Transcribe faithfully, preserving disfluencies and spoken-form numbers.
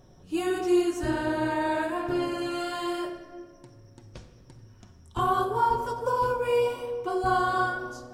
You deserve it. All of the glory belongs